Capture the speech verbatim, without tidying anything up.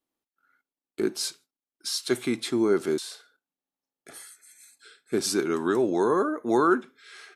It's sticky to if it's, is it a real word? word?